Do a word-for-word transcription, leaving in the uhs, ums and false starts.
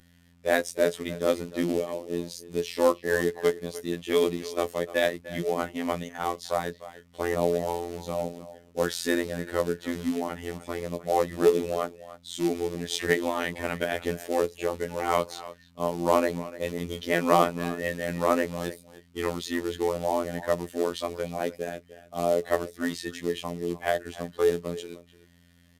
That's that's what he doesn't do well, is the short area quickness, the agility, stuff like that. You want him on the outside playing along zone or sitting in the cover two. You want him playing in the ball. You really want Sewell moving a straight line, kind of back and forth, jumping routes, uh, running, and, and he can run, and, and, and running with, you know, receivers going long in a cover four or something like that. Uh, cover three situation, the Packers don't play a bunch of